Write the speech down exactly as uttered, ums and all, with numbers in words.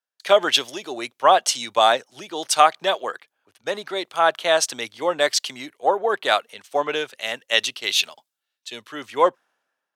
Coverage of Legal Week brought to you by Legal Talk Network, with many great podcasts to make your next commute or workout informative and educational. To improve your